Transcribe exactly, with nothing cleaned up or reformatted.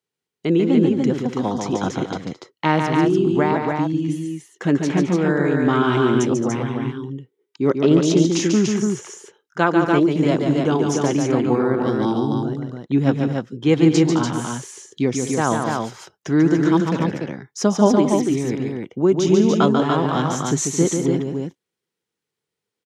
and even the difficulty of it, as we wrap these contemporary minds around your ancient truths. God, we thank you that we don't study your word alone, but you have given to us yourself through the Comforter. So, Holy Spirit, would you allow us to sit with